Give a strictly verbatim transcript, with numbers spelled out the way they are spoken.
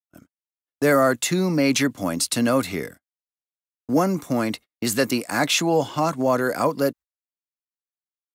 There are two major points to note here. One point is that the actual hot water outlet